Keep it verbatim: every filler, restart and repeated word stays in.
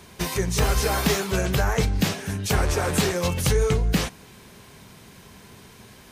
We can cha-cha in the night, cha-cha till two.